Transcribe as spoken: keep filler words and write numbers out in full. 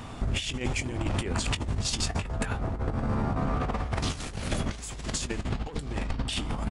힘의 균형이 깨어지기 시작했다. 속치는 어둠의 기원.